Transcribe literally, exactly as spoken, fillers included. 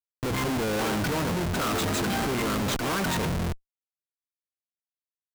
for more enjoyable tasks and freelance writing.